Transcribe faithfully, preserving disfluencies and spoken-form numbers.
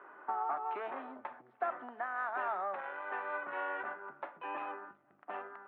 I can't stop now.